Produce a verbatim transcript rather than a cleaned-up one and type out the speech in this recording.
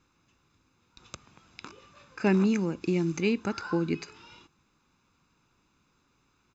камилла и андрей подходит